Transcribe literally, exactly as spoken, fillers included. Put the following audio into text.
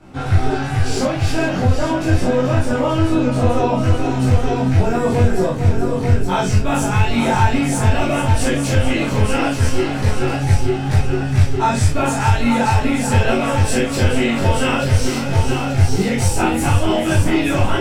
از بس علی علی سلامم چکه می کند از بس علی علی سلامم چکه می کند یک سر تمام پیلو